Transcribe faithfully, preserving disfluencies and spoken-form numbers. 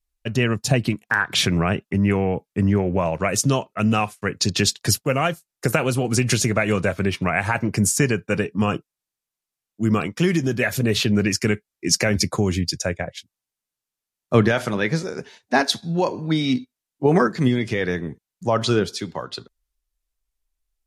idea of taking action, right, in your in your world, right? It's not enough for it to just, because when I've, because that was what was interesting about your definition, right? I hadn't considered that it might, we might include in the definition that it's going to, it's going to cause you to take action. Oh, definitely. Because that's what we, when we're communicating, largely there's two parts of it.